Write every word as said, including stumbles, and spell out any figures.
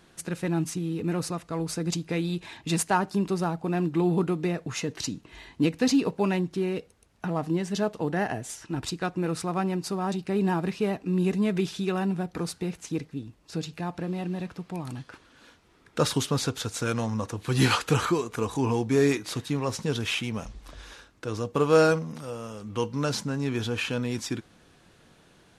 Ministr financí Miroslav Kalousek říkají, že stát tímto zákonem dlouhodobě ušetří. Někteří oponenti, hlavně z řad O D S, například Miroslava Němcová, říkají, návrh je mírně vychýlen ve prospěch církví. Co říká premiér Mirek Topolánek? Tak zkusme se přece jenom na to podívat trochu, trochu hlouběji, co tím vlastně řešíme. Tak zaprvé dodnes není vyřešený církevní